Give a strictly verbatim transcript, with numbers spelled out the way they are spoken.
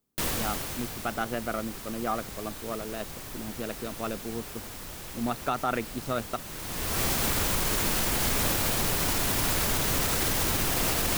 Ja nyt hypätään sen verran niin tuonne jalkapallon puolelle, että kyllähän sielläkin on paljon puhuttu muun muassa Qatarin kisoista.